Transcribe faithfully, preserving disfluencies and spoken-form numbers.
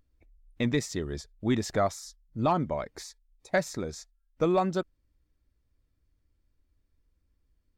In this series, we discuss Lime bikes, Teslas, the London